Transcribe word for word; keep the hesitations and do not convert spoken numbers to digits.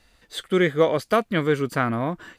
z których go ostatnio wyrzucano